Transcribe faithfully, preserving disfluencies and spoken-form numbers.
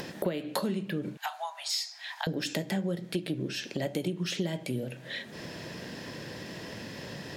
quae colitur a vobis angustata verticibus lateribus latior,